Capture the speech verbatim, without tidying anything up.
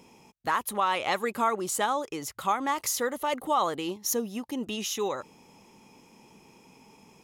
That's why every car we sell is CarMax certified quality, so you can be sure.